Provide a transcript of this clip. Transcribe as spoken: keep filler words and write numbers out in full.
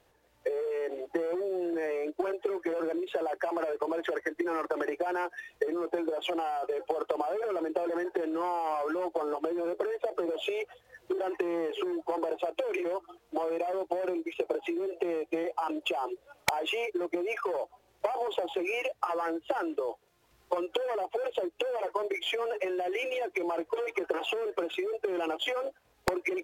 eh, de un eh, encuentro que organiza la Cámara de Comercio Argentina-Norteamericana en un hotel de la zona de Puerto Madero. Lamentablemente no habló con los medios de prensa, pero sí durante su conversatorio moderado por el vicepresidente de AmCham. Allí lo que dijo: vamos a seguir avanzando con toda la fuerza y toda la convicción en la línea que marcó y que trazó el presidente de la Nación, porque el